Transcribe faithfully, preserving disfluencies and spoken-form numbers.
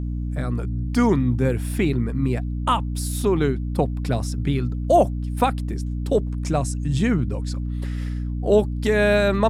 En dunderfilm med absolut toppklassbild och faktiskt toppklassljud också. Och eh, man